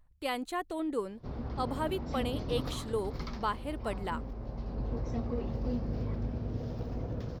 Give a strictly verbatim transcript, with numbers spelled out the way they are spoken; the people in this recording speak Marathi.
त्यांच्या तोंडून अभावितपणे एक श्लोक बाहेर पडला.